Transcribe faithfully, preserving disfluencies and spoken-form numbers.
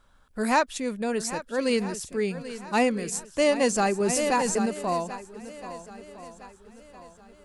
Perhaps you have noticed Perhaps that early in the spring, I am as thin as I was fat in the fall.